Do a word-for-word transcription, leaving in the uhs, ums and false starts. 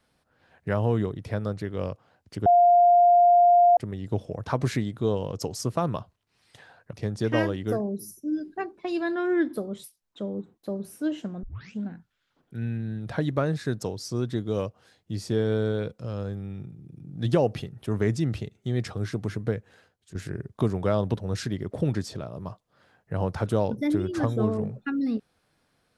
然后有一天呢，这个这个这么一个活，他不是一个走私犯嘛，有天接到了一个走私，他他一般都是走走走私什么东西呢？嗯，他一般是走私这个一些嗯、呃、药品，就是违禁品，因为城市不是被就是各种各样的不同的势力给控制起来了嘛，然后他就要就是穿过这种。他们